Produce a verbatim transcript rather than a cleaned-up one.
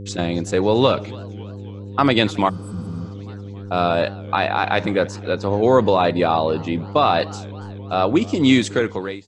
saying and say, well, look, I'm against Mark. Uh, I, I think that's that's a horrible ideology, but uh, we can use critical race.